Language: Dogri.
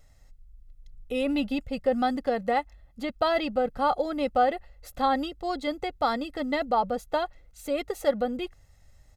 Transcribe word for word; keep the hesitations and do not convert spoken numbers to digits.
एह् मिगी फिकरमंद करदा ऐ जे भारी बरखा होने पर स्थानी भोजन ते पानी कन्नै बाबस्ता सेह्त सरबंधी खतरे होई सकदे न।